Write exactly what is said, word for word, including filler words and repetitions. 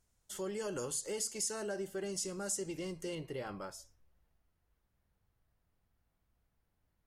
foliolos es quizá la diferencia más evidente entre ambas.